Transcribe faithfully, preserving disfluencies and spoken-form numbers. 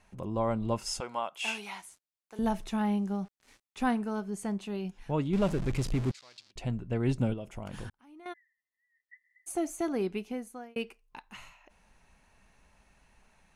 that Lauren loves so much. Oh yes, the love triangle. Triangle of the century. Well, you loved it because people tried to pretend that there is no love triangle. I know. It's so silly because, like,